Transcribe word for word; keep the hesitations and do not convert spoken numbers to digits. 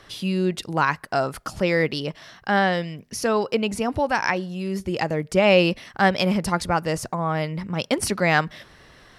huge lack of clarity. Um, so an example that I used the other day, um, and I had talked about this on my Instagram,